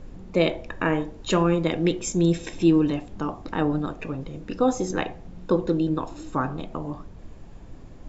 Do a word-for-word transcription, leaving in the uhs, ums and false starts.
that I join that makes me feel left out I will not join them because it's like totally not fun at all